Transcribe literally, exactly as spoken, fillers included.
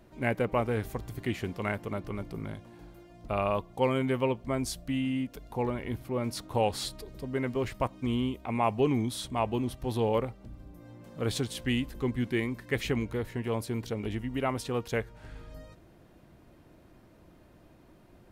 Ne, to je Planetary Fortification, to ne, to ne, to ne, to ne. Uh, Colony Development Speed, Colony Influence Cost, to by nebylo špatný a má bonus, má bonus pozor. Research Speed, Computing, ke všemu, ke všem těm třem, takže vybíráme z těchto třech.